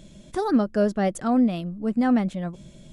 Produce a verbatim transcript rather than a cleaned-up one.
Tillamook goes by its own name, with no mention of